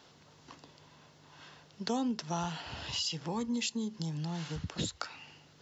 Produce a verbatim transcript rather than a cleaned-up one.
дом два сегодняшний дневной выпуск